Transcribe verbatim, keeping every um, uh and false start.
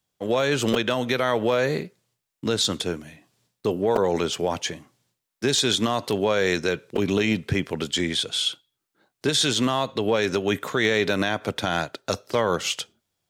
ways when we don't get our way, listen to me. The world is watching. This is not the way that we lead people to Jesus. This is not the way that we create an appetite, a thirst